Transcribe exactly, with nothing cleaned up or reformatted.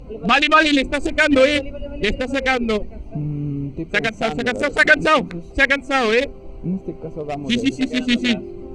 Mali, mali, le está secando, eh. Le está secando. Mm, se ha cansado, se ha cansado, se ha cansado. Se ha cansado, eh. En este caso vamos. Sí, sí, sí, sí, sí, sí.